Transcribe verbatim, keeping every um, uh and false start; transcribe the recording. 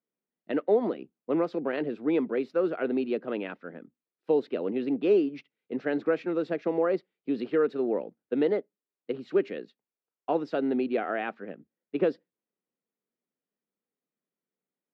And only when Russell Brand has re-embraced those are the media coming after him. Full scale. When he was engaged in transgression of those sexual mores, he was a hero to the world. The minute that he switches, all of a sudden the media are after him. Because